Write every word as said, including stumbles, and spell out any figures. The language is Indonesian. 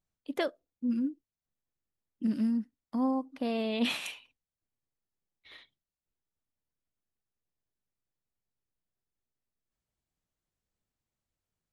Itu. Mm-mm, mm-mm. Oke.